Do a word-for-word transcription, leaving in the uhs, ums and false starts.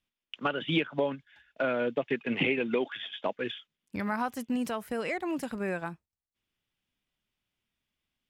Maar dan zie je gewoon uh, dat dit een hele logische stap is. Ja, maar had dit niet al veel eerder moeten gebeuren?